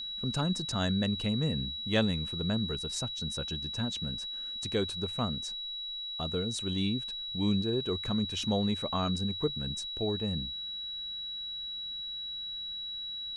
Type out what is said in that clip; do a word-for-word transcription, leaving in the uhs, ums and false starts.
From time to time men came in, yelling for the members of such and such a detachment to go to the front. Others, relieved, wounded, or coming to Smolny for arms and equipment, poured in.